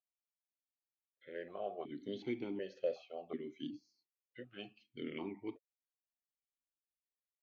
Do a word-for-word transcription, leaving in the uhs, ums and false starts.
Elle est membre du conseil d'administration de l'Office public de la langue bretonne.